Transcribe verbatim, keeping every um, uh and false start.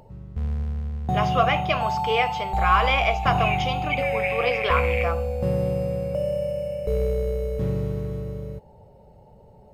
La sua vecchia moschea centrale è stata un centro di cultura islamica.